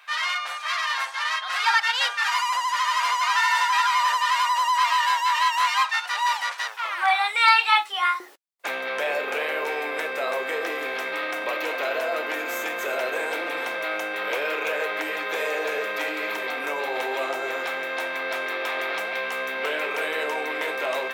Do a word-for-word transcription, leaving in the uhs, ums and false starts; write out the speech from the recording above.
tuyo, Vaquerín. Buena irakia. Berreun eta hogei, Batiotara bizitzaren errepidetik noa. Berreun eta hogei.